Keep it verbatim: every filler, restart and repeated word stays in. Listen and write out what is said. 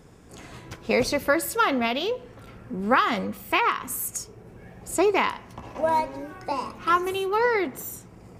Here's your first one. Ready? Run fast. Say that. Run fast. How many words?